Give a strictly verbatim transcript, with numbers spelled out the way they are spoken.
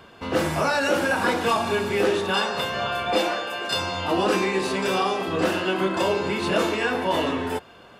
Alright, a little bit of high cocktail for you this time. I want to hear you sing along for a little number called Please Help Me I'm Falling.